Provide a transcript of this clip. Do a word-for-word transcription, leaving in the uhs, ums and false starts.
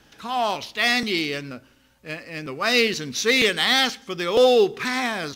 Call, stand ye in the, in the ways and see, and ask for the old paths